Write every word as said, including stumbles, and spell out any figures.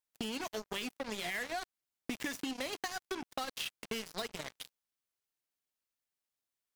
away from the area because he may have them touch his leg edge.